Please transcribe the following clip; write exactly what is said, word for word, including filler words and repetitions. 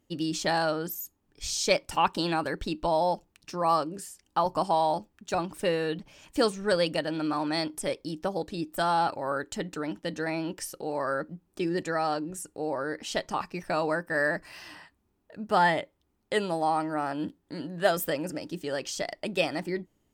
T V shows, shit talking other people, drugs, alcohol, junk food. It feels really good in the moment to eat the whole pizza or to drink the drinks or do the drugs or shit talk your coworker. But in the long run, those things make you feel like shit. Again, if you're